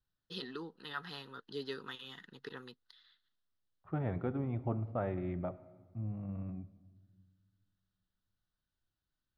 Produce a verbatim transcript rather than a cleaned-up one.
เห็นรูปในกำแพงแบบเยอะๆไหมอะในพีระมิดเคยเห็นก็จะมีคนใส่แบบอืม